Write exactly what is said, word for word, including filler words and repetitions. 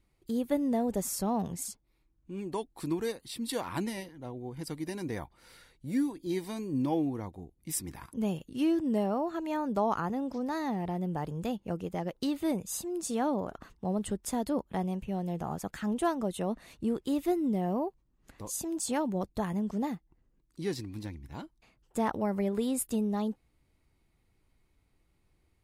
even know the songs. 음, 너 그 노래 심지어 안 해 라고 해석이 되는데요. You even know라고 있습니다. 네, you know 하면 너 아는구나 라는 말인데 여기다가 even, 심지어, 뭐뭐조차도 라는 표현을 넣어서 강조한 거죠. You even know, 너, 심지어 무엇도 아는구나. 이어지는 문장입니다. That were released in